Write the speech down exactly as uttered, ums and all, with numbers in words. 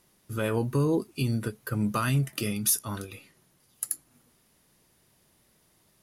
Available in the combined games only.